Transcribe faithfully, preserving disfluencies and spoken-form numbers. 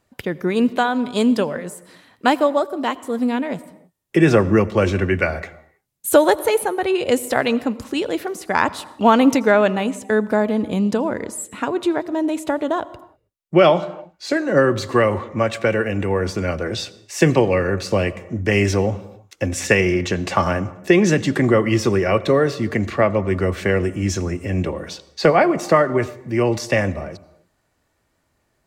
Your green thumb indoors. Michael, welcome back to Living on Earth. It is a real pleasure to be back. So let's say somebody is starting completely from scratch, wanting to grow a nice herb garden indoors. How would you recommend they start it up? Well, certain herbs grow much better indoors than others. Simple herbs like basil and sage and thyme. Things that you can grow easily outdoors, you can probably grow fairly easily indoors. So I would start with the old standbys.